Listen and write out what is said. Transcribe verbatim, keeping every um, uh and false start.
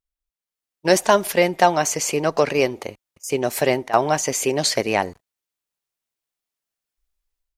No están frente a un asesino corriente, sino frente a un asesino serial.